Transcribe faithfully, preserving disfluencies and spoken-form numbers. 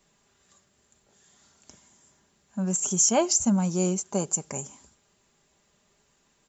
восхищаешься моей эстетикой